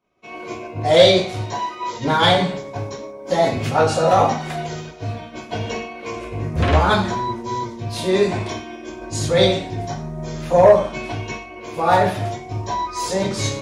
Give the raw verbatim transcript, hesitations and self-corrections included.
eight, nine, ten. Balsa up. One, two, three, four, five, six.